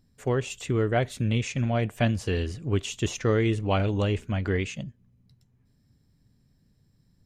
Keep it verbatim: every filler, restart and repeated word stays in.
Forced to erect nationwide fences which destroys wildlife migration.